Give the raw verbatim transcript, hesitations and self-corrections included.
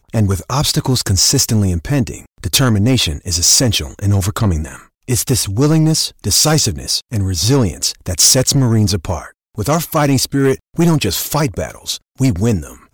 And with obstacles consistently impending, determination is essential in overcoming them. It's this willingness, decisiveness, and resilience that sets Marines apart. With our fighting spirit, we don't just fight battles, we win them.